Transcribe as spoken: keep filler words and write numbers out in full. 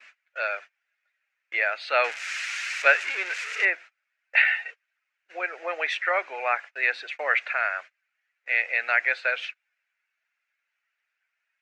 Uh, yeah. So, but you know, if when when we struggle like this as far as time, and, and I guess that's